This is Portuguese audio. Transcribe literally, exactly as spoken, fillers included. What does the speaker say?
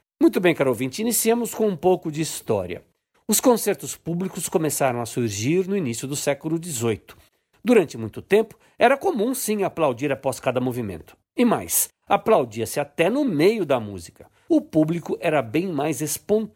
Muito bem, caro ouvinte, iniciamos com um pouco de história. Os concertos públicos começaram a surgir no início do século dezoito. Durante muito tempo, era comum sim aplaudir após cada movimento. E mais, aplaudia-se até no meio da música. O público era bem mais espontâneo